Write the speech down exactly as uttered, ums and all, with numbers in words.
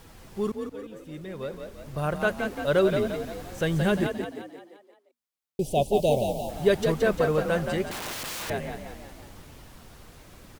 पूर्वेकडील सीमेवर भारतातील अरवली, सह्याद्री, सापुतारा या छोट्या पर्वतांचे आहे.